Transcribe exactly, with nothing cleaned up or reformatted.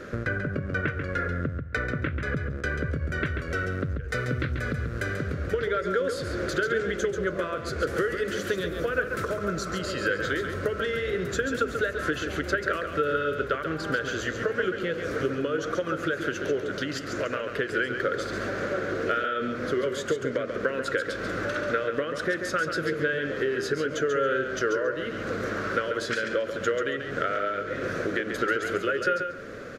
Morning guys and girls. Today we're going to be talking about a very interesting and quite a common species actually. Probably in terms of flatfish, if we take out the, the diamond smashers, you're probably looking at the most common flatfish caught, at least on our K Z N coast. Um, so we're obviously talking about the brown skate. Now the brown skate scientific name is Hematuria gerardi. Now obviously named after Gerardi. Uh, we'll get into the rest of it later.